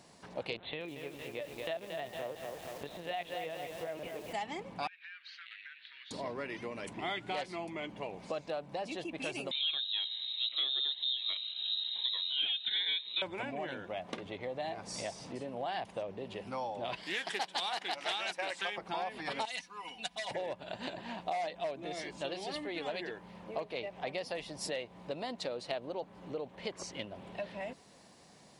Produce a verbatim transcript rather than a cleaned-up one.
Okay, two, you get, you get seven Mentos. This is actually an experiment. Seven? I have seven Mentos already, don't I, Pete? I got yes. no Mentos. But uh, that's you just because eating. of the, the morning breath. Did you hear that? Yes. Yeah. You didn't laugh, though, did you? No. no. You could talk and not at the same time. It's true. No. All right. Oh, this, right, so now, this is for you. Let me do, okay, I guess I should say the Mentos have little little pits in them. Okay.